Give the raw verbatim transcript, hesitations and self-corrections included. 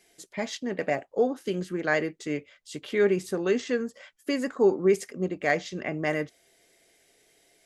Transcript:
passionate about all things related to security solutions, physical risk mitigation and management.